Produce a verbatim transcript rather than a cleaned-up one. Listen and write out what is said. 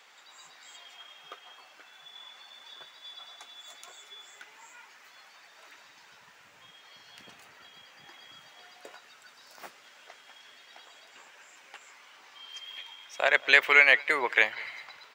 सारे playful and active बकरे हैं।